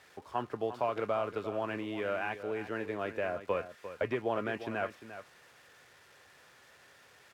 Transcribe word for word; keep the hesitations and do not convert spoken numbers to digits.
comfortable talking about it, doesn't want any uh, accolades or anything like that, but I did want to mention that